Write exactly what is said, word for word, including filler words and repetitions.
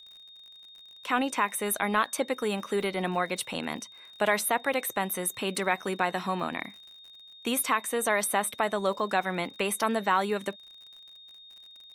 County taxes are not typically included in a mortgage payment, but are separate expenses paid directly by the homeowner. These taxes are assessed by the local government based on the value of the